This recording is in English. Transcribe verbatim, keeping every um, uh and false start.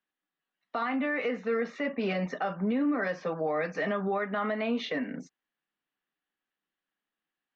Finder is the recipient of numerous awards and award nominations.